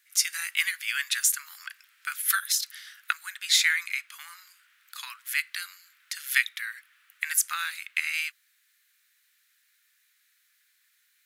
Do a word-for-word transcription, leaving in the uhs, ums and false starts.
to that interview in just a moment. But first, I'm going to be sharing a poem called Victim to Victor, and it's by a